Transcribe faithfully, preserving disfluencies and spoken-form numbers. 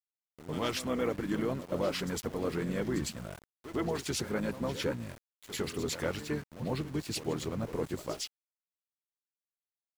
Ваш номер определен, а ваше местоположение выяснено. Вы можете сохранять молчание. Все, что вы скажете, может быть использовано против вас.